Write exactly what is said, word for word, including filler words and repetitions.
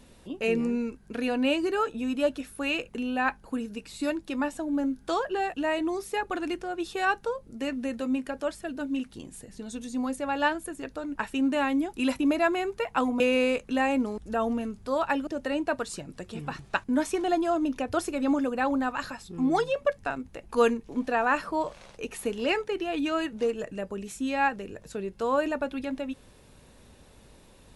En Río Negro yo diría que fue la jurisdicción que más aumentó la, la denuncia por delito de abigeato desde dos mil catorce al dos mil quince. Si nosotros hicimos ese balance, ¿cierto?, a fin de año, y lastimeramente eh, la denuncia la aumentó algo de treinta por ciento, que es mm. bastante. No así en el año dos mil catorce, que habíamos logrado una baja mm. muy importante, con un trabajo excelente, diría yo, de la, la policía, de la, sobre todo de la patrulla antiabigeato.